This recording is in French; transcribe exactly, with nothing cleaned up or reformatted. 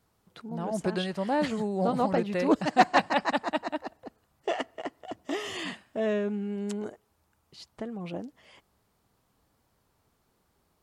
tout le monde non, le on sache. Peut donner ton âge ou non, on, non, on pas du tait. Tout. euh, je suis tellement jeune.